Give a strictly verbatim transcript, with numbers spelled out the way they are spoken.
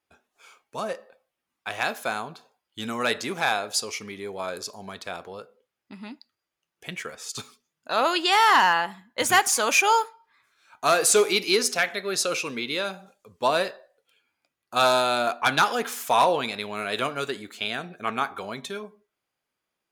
But I have found, you know what I do have social media wise on my tablet? Mm-hmm. Pinterest. Oh yeah. Is that social? Uh, so it is technically social media, but uh, I'm not like following anyone, and I don't know that you can, and I'm not going to.